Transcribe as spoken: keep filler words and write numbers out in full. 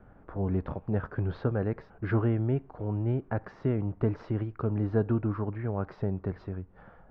Pour les trentenaires que nous sommes, Alex, j'aurais aimé qu'on ait accès à une telle série comme les ados d'aujourd'hui ont accès à une telle série.